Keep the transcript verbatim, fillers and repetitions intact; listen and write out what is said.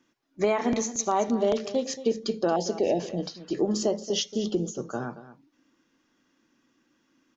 Während des Zweiten Weltkriegs blieb die Börse geöffnet, die Umsätze stiegen sogar.